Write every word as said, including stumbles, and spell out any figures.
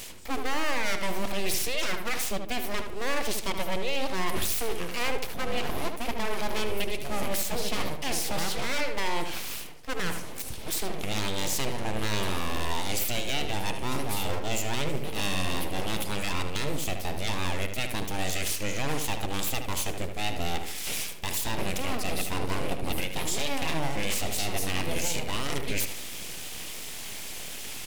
Comment avez-vous réussi à voir ce développement jusqu'à devenir un premier groupe dans le domaine médico-social et social? Comment? Bien, simplement essayer de répondre aux besoins euh, de notre environnement, c'est-à-dire lutter contre les exclusions. Ça a commencé par s'occuper de personnes qui étaient dépendantes de produits toxiques, puis c'était des maladies du sida, puis